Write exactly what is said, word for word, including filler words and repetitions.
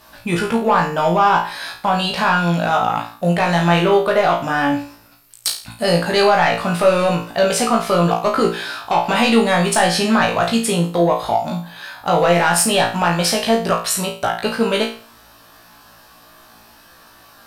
อยู่ทุกๆวันเนาะว่าตอนนี้ทางเอ่อองค์การอนามัยโลกก็ได้ออกมาเออเขาเรียกว่าอะไรคอนเฟิร์มเออไม่ใช่คอนเฟิร์มหรอกก็คือออกมาให้ดูงานวิจัยชิ้นใหม่ว่าที่จริงตัวของเอ่อไวรัสเนี่ยมันไม่ใช่แค่ drop smittat ก็คือไม่ได้